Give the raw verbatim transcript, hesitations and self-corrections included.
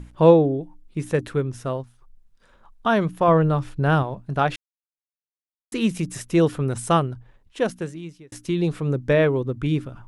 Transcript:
Oh, he said to himself, I am far enough now, and I shall. It's easy to steal from the sun, just as easy as stealing from the bear or the beaver.